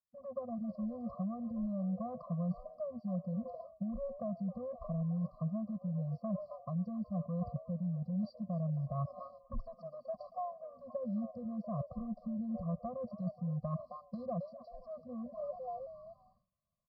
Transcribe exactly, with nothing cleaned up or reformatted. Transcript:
한국어라도 전용 강원 동해안과 강원 산간 지역은 모레까지도 바람이 강하게 불면서 안전사고에 각별히 유의하시기 바랍니다. 북서 쪽에서 차가운 공기가 유입되면서 앞으로 기온은 더 떨어지겠습니다. 내일 아침 최저 기온